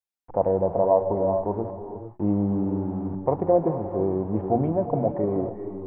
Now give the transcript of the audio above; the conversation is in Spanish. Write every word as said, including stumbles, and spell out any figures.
carrera, trabajo y demás cosas. Y prácticamente se, se difumina como que